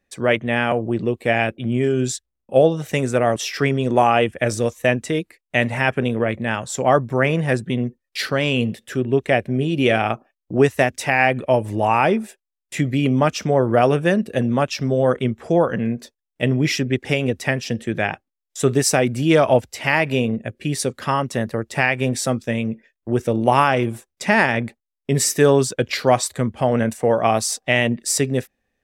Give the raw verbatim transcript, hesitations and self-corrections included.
Right now, we look at news, all the things that are streaming live as authentic and happening right now. So our brain has been trained to look at media with that tag of live to be much more relevant and much more important, and we should be paying attention to that. So this idea of tagging a piece of content or tagging something with a live tag instills a trust component for us and signifies